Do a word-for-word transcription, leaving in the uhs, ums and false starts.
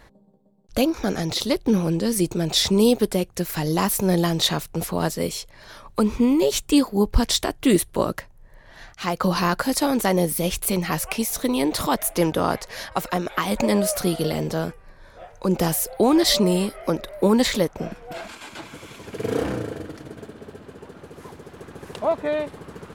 Denkt man an Schlittenhunde, sieht man schneebedeckte, verlassene Landschaften vor sich. Und nicht die Ruhrpottstadt Duisburg. Heiko Harkötter und seine sechzehn Huskies trainieren trotzdem dort, auf einem alten Industriegelände. Und das ohne Schnee und ohne Schlitten. Okay.